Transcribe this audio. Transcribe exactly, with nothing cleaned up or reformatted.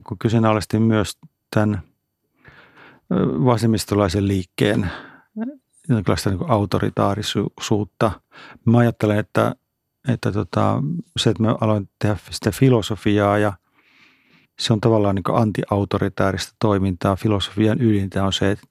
kun kyseenalaistin myös tämän vasemmistolaisen liikkeen jonkinlaista niin kuin autoritaarisuutta. Mä ajattelen, että, että tota, se, että mä aloin tehdä sitä filosofiaa ja se on tavallaan niin kuin anti-autoritääristä toimintaa. Filosofian ydintä on se, että